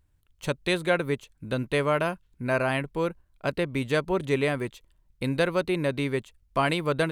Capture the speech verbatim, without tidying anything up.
ਛੱਤੀਸਗੜ੍ਹ ਵਿੱਚ ਦੰਤੇਵਾੜਾ, ਨਾਰਾਇਣਪੁਰ ਅਤੇ ਬੀਜਾਪੁਰ ਜ਼ਿਲ੍ਹਿਆਂ ਵਿੱਚ ਇੰਦਰਵਤੀ ਨਦੀ ਵਿੱਚ ਪਾਣੀ ਵਧਣ